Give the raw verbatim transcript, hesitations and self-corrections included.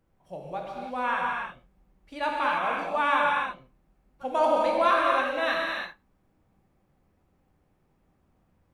ผมว่าพี่ว่างพี่รับปากว่าพี่ว่างผมบอกผมไม่ว่างเลยวันนั้นน่ะ